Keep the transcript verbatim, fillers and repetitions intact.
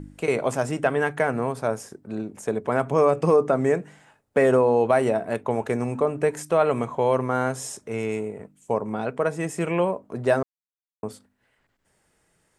Que, o sea, sí, también acá, ¿no? O sea, s- l- se le pone apodo a todo también, pero vaya, eh, como que en un contexto a lo mejor más eh, formal, por así decirlo, ya no.